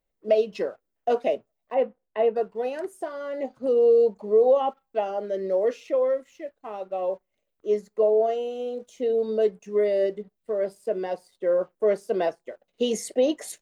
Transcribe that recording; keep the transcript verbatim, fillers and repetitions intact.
major. Okay. I have, I have a grandson who grew up on the North Shore of Chicago, is going to Madrid for a semester, for a semester. He speaks